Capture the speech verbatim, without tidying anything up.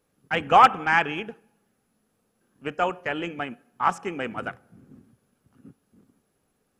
I got married without telling my, asking my mother.